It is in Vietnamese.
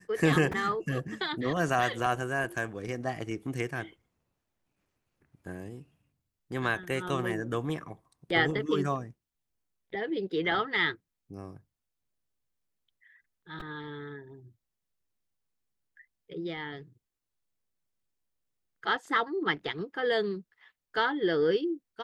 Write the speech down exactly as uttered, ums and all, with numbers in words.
có chậm đâu. Đúng là giờ giờ thật ra là thời buổi hiện đại thì cũng thế thật đấy, nhưng mà cái À, câu này mình là đố mẹo, giờ đố tới vui phiên thôi. tới phiên chị đố nè. Rồi À, bây giờ có sống mà chẳng có lưng, có lưỡi có